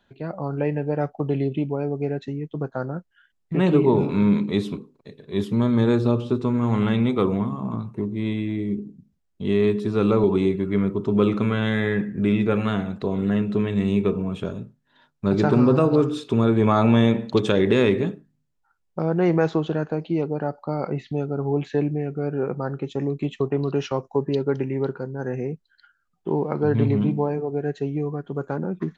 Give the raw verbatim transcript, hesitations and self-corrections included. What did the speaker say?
क्या ऑनलाइन अगर आपको डिलीवरी बॉय वगैरह चाहिए तो बताना, नहीं क्योंकि देखो, अ, उम, इस इसमें मेरे हिसाब से तो मैं ऑनलाइन नहीं करूँगा, क्योंकि ये चीज़ अलग हो गई है। क्योंकि मेरे को तो बल्क में डील करना है, तो ऑनलाइन तो मैं नहीं करूँगा शायद। बाकी अच्छा तुम हाँ बताओ, हाँ। कुछ तुम्हारे दिमाग में कुछ आइडिया है क्या? अ, नहीं, मैं सोच रहा था कि अगर आपका इसमें अगर होलसेल में अगर मान के चलो कि छोटे मोटे शॉप को भी अगर डिलीवर करना रहे, तो अगर हम्म डिलीवरी हम्म। बॉय वगैरह चाहिए होगा तो बताना।